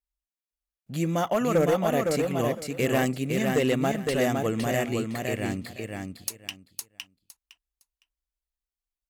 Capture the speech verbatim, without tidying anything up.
Gima olworore maratigno e rangi ni mbele mar triangle maralik e rangi.